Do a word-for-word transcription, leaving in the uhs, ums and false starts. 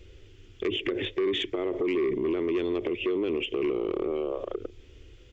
έχει καθυστερήσει πάρα πολύ. Μιλάμε για έναν απαρχαιωμένο στόλο